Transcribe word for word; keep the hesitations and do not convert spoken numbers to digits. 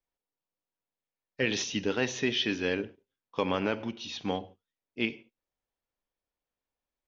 Elle s'y dressait chez elle comme un aboutissement, et